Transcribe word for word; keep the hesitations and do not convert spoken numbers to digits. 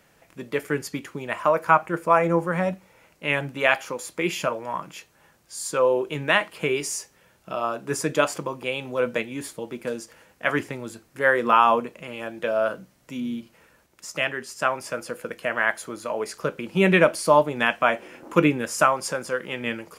the difference between a helicopter flying overhead and the actual space shuttle launch. So in that case, uh, this adjustable gain would have been useful because everything was very loud and uh, the standard sound sensor for the Camera Axe was always clipping. He ended up solving that by putting the sound sensor in an